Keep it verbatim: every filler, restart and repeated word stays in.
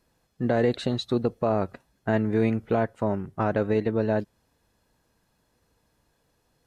Directions to the park and viewing platform are available at